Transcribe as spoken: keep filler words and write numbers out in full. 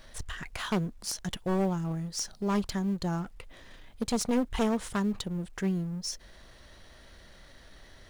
The pack hunts at all hours, light and dark. It is no pale phantom of dreams.